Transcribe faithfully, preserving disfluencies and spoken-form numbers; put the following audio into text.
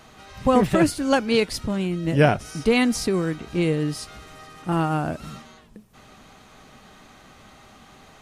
Well, first let me explain that yes. Dan Seward is uh,